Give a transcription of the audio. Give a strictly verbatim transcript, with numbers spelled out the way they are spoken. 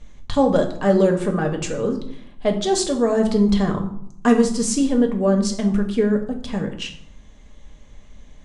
Talbot, I learned from my betrothed, had just arrived in town. I was to see him at once and procure a carriage.